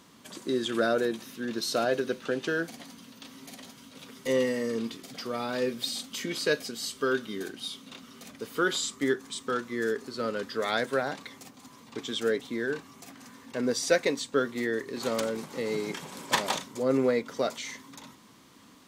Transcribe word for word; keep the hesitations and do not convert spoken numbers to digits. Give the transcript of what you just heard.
is routed through the side of the printer and drives two sets of spur gears. The first spur, spur gear is on a drive rack, which is right here, and the second spur gear is on a uh, one-way clutch.